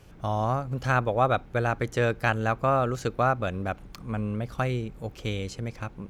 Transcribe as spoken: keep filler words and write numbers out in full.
อ๋อคุณทาบอกว่าแบบเวลาไปเจอกันแล้วก็รู้สึกว่าเหมือนแบบมันไม่ค่อยโอเคใช่ไหมครับ